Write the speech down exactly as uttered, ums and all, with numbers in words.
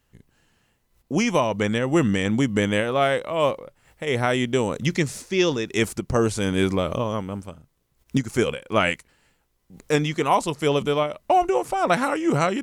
We've all been there. We're men. We've been there. Like, oh, hey, how you doing? You can feel it if the person is like, oh, I'm, I'm fine. You can feel that. Like, and you can also feel if they're like, oh, I'm doing fine. Like, how are you? How you?